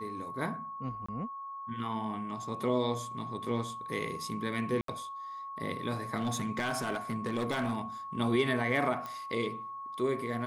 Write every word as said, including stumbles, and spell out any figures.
de loca. Ujú. No, nosotros, nosotros eh, simplemente los, eh, los dejamos en casa, la gente loca no, no viene a la guerra. Eh, tuve que ganar